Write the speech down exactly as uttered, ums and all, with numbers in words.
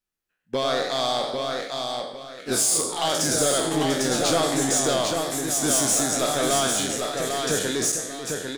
by uh by uh the artists that are put it in a juggling style. This is like a line. Take a listen. Take a listen.